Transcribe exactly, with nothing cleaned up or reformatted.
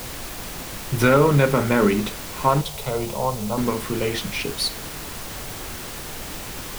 Though never married, Hunt carried on a number of relationships.